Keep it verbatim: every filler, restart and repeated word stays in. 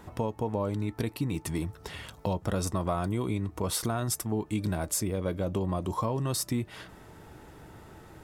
po povojni prekinitvi, o praznovanju in poslanstvu Ignacijevega doma duhovnosti